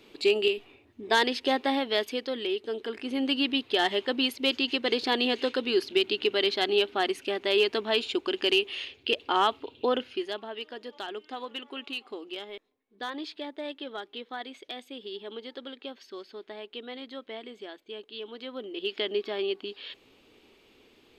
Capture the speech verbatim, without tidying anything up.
पूछेंगे। दानिश कहता है वैसे तो लेक अंकल की ज़िंदगी भी क्या है, कभी इस बेटी की परेशानी है तो कभी उस बेटी की परेशानी है। फारिस कहता है ये तो भाई शुक्र करे कि आप और फिज़ा भाभी का जो ताल्लुक था वो बिल्कुल ठीक हो गया है। दानिश कहता है कि वाकई फारिस ऐसे ही है, मुझे तो बल्कि अफसोस होता है कि मैंने जो पहले ज़्यादतियाँ की है मुझे वो नहीं करनी चाहिए थी।